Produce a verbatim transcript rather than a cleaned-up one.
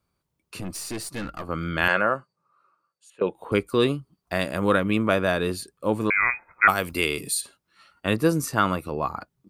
consistent of a manner so quickly. And, and what I mean by that is over the five days, and it doesn't sound like a lot,